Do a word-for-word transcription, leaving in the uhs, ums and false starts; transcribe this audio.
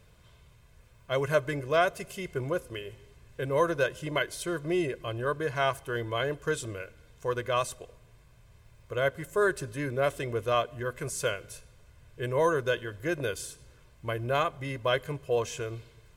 I would have been glad to keep him with me in order that he might serve me on your behalf during my imprisonment for the gospel. But I prefer to do nothing without your consent, in order that your goodness might not be by compulsion,